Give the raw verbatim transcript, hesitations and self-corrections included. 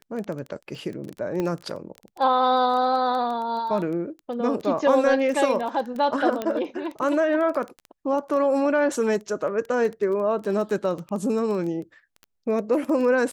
何食べたっけ昼みたいになっちゃうの。ああ、わかる？この貴重な機会のはずだったのに。あんなになんかふわとろオムライスめっちゃ食べたいってうわーってなってたはずなのに、ふわとろオムライス